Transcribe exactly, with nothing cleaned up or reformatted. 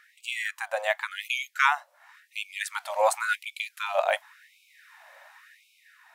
je teda nejaká nahrávka. Mali sme tu rôzne napríklad aj